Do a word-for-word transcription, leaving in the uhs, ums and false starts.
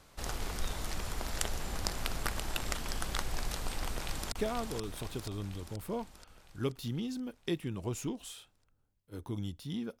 Cadre, sortir de sa zone de confort, l'optimisme est une ressource euh, cognitive